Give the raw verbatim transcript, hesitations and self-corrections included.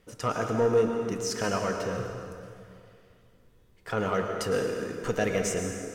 At the, at the moment, it's kind of hard to kind of hard to put that against him.